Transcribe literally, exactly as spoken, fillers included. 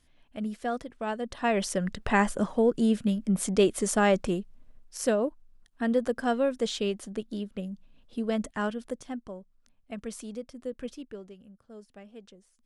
and he felt it rather tiresome to pass a whole evening in sedate society. So, under the cover of the shades of the evening, he went out of the temple and proceeded to the pretty building enclosed by hedges.